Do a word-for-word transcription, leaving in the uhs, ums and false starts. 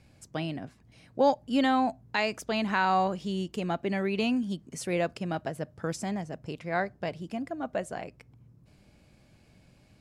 explain of. Well, you know, I explained how he came up in a reading. He straight up came up as a person, as a patriarch, but he can come up as like